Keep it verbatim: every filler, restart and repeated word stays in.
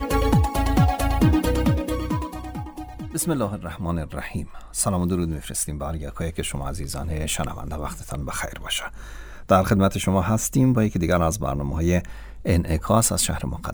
بسم الله الرحمن الرحیم. سلام و درود میفرستیم به هر که شما عزیزان شنونده. وقتتان بخیر باشه. در خدمت شما هستیم با یکی دیگر از برنامه‌های انعکاس از شهر مقدس